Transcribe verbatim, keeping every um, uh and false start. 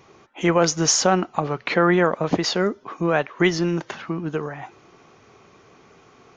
He was the son of a career officer who had risen through the ranks.